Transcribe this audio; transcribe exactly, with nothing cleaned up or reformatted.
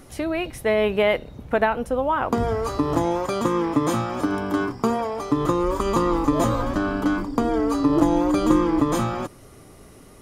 Two weeks they get put out into the wild.